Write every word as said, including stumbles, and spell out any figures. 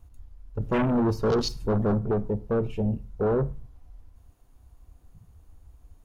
The primary source for the group of fortune, or